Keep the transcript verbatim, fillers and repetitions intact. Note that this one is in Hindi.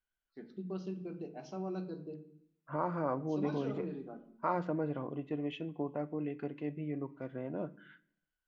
फिफ्टी परसेंट कर दे, ऐसा वाला कर दे। हाँ हाँ, वो समझ देखो रहे हो रिज... मेरी बात? हाँ समझ रहा हूँ, रिजर्वेशन कोटा को लेकर के भी ये लोग कर रहे हैं ना।